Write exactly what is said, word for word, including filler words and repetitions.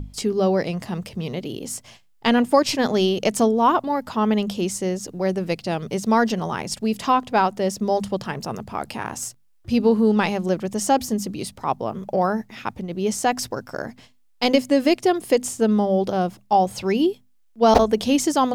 to lower income communities. And unfortunately, it's a lot more common in cases where the victim is marginalized. We've talked about this multiple times on the podcast. People who might have lived with a substance abuse problem or happen to be a sex worker. And if the victim fits the mold of all three, well, the case is almost